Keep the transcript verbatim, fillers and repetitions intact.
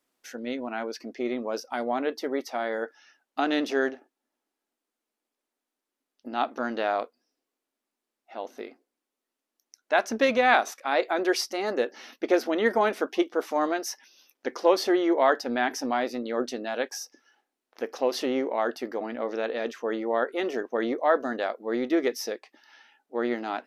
for me when I was competing was I wanted to retire uninjured, not burned out, healthy. That's a big ask. I understand it, because when you're going for peak performance, the closer you are to maximizing your genetics, the closer you are to going over that edge where you are injured, where you are burned out, where you do get sick, where you're not